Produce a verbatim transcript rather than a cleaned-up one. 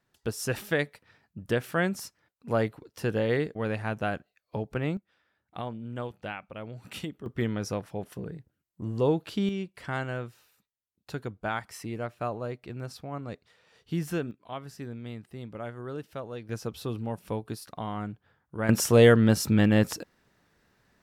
specific difference, like today where they had that opening, I'll note that, but I won't keep repeating myself, hopefully. Loki kind of took a back seat, I felt like, in this one. Like, he's the obviously the main theme, but I really felt like this episode was more focused on Renslayer, Miss Minutes,